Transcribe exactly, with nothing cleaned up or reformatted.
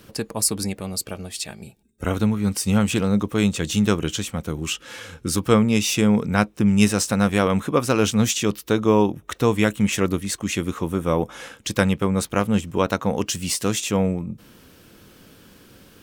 typ osób z niepełnosprawnościami? Prawdę mówiąc, nie mam zielonego pojęcia. Dzień dobry, cześć Mateusz. Zupełnie się nad tym nie zastanawiałem. Chyba w zależności od tego, kto w jakim środowisku się wychowywał, czy ta niepełnosprawność była taką oczywistością.